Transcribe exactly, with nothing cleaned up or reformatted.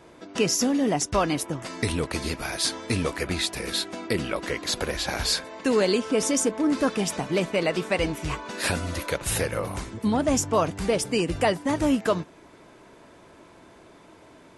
Que solo las pones tú. En lo que llevas, en lo que vistes, en lo que expresas. Tú eliges ese punto que establece la diferencia. Handicap Cero. Moda sport, vestir, calzado y... Com